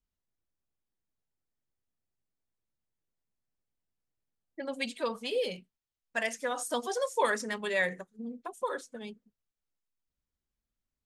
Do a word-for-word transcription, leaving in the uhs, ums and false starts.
E no vídeo que eu vi, parece que elas estão fazendo força, né, mulher? Tá fazendo muita força também.